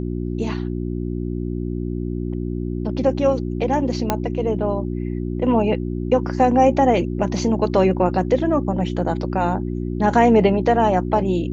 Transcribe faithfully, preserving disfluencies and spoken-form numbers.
いや、ドキドキを選んでしまったけれど、でもよ、よく考えたら私のことをよくわかってるのはこの人だとか、長い目で見たらやっぱり